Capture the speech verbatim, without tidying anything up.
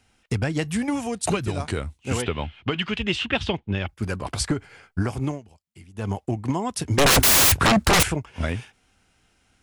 Eh ben, il y a du nouveau de ce côté-là. Quoi donc, justement? Ouais. Bah, du côté des super centenaires. Tout d'abord, parce que leur nombre, évidemment, augmente, mais plus profond. Ouais.